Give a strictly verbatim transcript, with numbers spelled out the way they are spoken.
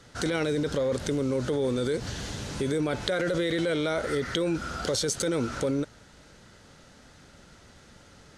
ത്തിലാണ് ഇതിൻ്റെ പ്രവൃത്തി മുന്നോട്ട് പോകുന്നത്. ഇത് മറ്റാരുടെ പേരിലല്ല, ഏറ്റവും പ്രശസ്തനും പൊന്ന